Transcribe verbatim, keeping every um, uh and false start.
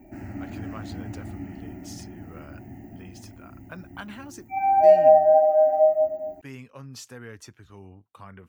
I can imagine it definitely leads to uh, leads to that. And and how's it been being unstereotypical kind of